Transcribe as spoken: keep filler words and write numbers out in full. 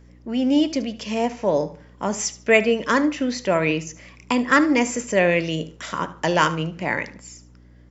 We need to be careful of spreading untrue stories and unnecessarily alarming parents.